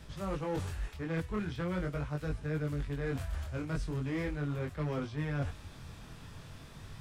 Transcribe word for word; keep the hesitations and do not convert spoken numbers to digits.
نرجعوا إلى كل جوانب الحدث هذا من خلال المسؤولين الكوارجية.